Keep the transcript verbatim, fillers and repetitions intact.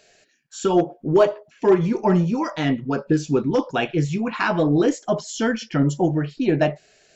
So what for you on your end, what this would look like is you would have a list of search terms over here that